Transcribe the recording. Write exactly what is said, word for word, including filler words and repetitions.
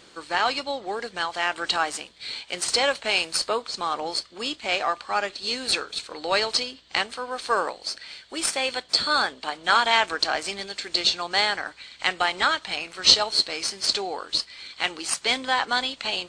for valuable word-of-mouth advertising. Instead of paying spokesmodels, we pay our product users for loyalty and for referrals. We save a ton by not advertising in the traditional manner and by not paying for shelf space in stores. And we spend that money paying